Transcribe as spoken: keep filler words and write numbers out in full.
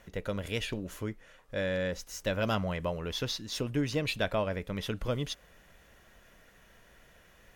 était comme réchauffé. Euh, c'était vraiment moins bon. Là. Ça, sur le deuxième, je suis d'accord avec toi, mais sur le premier...